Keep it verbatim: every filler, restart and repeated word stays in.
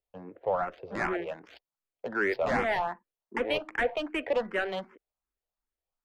four ounces of yeah. audience. Agreed. So, yeah. I think I think they could have done this